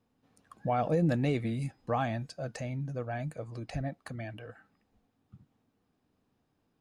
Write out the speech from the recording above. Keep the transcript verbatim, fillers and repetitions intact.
While in the Navy, Bryant attained the rank of lieutenant commander.